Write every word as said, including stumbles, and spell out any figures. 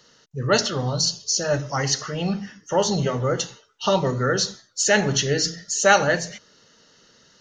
The restaurants serve ice cream, frozen yogurt, hamburgers, sandwiches, salads,